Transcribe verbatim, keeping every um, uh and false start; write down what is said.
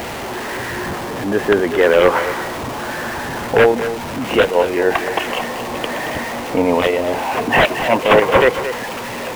And this is a ghetto, old ghetto here. Anyway, uh, temporary fix.